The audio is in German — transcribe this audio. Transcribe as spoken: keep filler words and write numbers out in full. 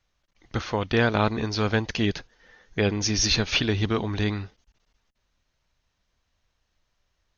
Bevor der Laden insolvent geht, werden Sie sicher viele Hebel umlegen.